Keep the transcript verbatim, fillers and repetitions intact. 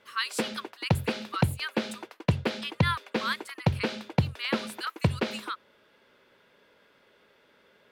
ਹਾਈਸ਼ੀ complex ਦੇ ਨਿਵਾਸੀਆਂ ਵਿੱਚੋਂ ਇੱਕ ਇੰਨਾ ਅਪਮਾਨਜਨਕ ਹੈ ਕਿ ਮੈਂ ਉਸ ਦਾ ਵਿਰੋਧੀ ਹਾਂ।